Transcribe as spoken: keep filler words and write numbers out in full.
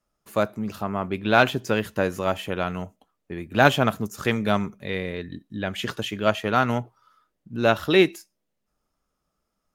תקופת מלחמה, בגלל שצריך את העזרה שלנו, ובגלל שאנחנו צריכים גם אה, להמשיך את השגרה שלנו, להחליט